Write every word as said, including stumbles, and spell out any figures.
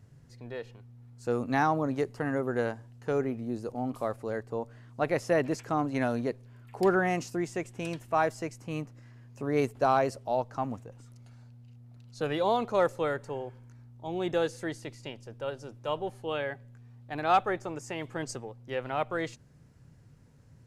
its condition. So now I'm going to get turn it over to Cody to use the on-car flare tool. Like I said, this comes, you know, you get quarter inch, three sixteenths, five sixteenths, three eighths dies all come with this. So the on-car flare tool only does three sixteenths. It does a double flare, and it operates on the same principle. You have an operation